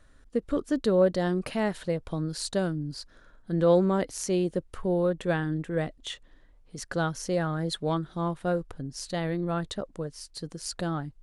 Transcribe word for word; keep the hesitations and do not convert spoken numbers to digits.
They put the door down carefully upon the stones, and all might see the poor drowned wretch, his glassy eyes one half open, staring right upwards to the sky.